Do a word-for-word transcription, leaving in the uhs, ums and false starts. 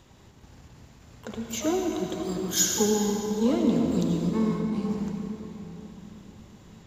Причем тут хорошо, я не понимаю.